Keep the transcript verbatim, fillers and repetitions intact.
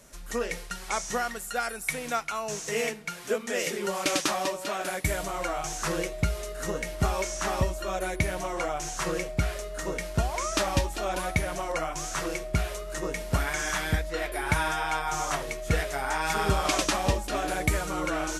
Click. I promise I done seen her on in the mix. She wanna pose for the camera. Click, click. Pose, pose for the camera. Click, click. Pose for the camera. Click, click. Wow, check her out, check her out. She wanna pose for the camera.